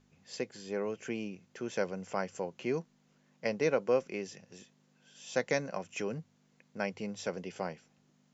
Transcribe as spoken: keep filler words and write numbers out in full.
six Zero three two seven five four Q and Date of birth IS Second of June nineteen seventy five